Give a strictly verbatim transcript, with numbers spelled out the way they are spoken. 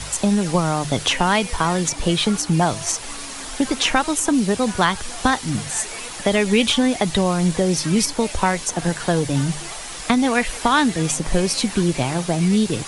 in the world that tried Polly's patience most were the troublesome little black buttons that originally adorned those useful parts of her clothing and that were fondly supposed to be there when needed.